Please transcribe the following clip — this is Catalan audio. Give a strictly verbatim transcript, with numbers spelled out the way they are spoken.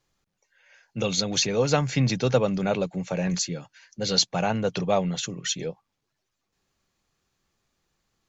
Dels negociadors han fins i tot abandonat la conferència, desesperant de trobar una solució.